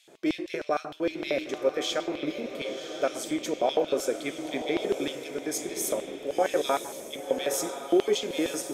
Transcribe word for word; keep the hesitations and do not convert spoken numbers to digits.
Peter lá do Emed, vou deixar o link das videoaulas aqui no primeiro link da descrição. Corre lá e comece hoje mesmo